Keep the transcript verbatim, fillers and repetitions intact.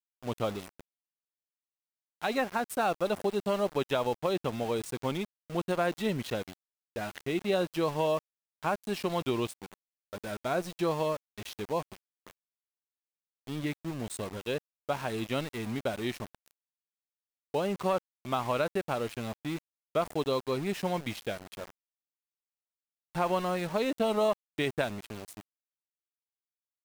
مطالعه کنید. اگر حدس اول خودتان را با جوابهایتان مقایسه کنید، متوجه می‌شوید در خیلی از جاها حدس شما درست بود و در بعضی جاها اشتباه بود. این یک جور مسابقه و هیجان علمی برای شما. با این کار مهارت فراشناختی و خودآگاهی شما بیشتر می‌شود. توانایی‌هایتان را بهتر می‌شناسید.